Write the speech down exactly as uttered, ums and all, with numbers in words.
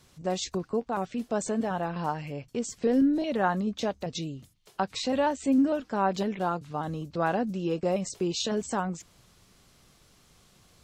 दर्शकों को काफी पसंद आ रहा है। इस फिल्म में रानी चटर्जी, अक्षरा सिंह और काजल राघवानी द्वारा दिए गए स्पेशल सॉन्ग्स